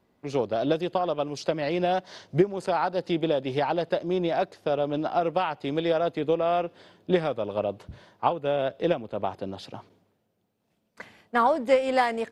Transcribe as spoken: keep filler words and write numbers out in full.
جودة الذي طالب المجتمعين بمساعدة بلاده على تأمين أكثر من أربعة مليارات دولار لهذا الغرض. عودة إلى متابعة النشرة. نعود إلى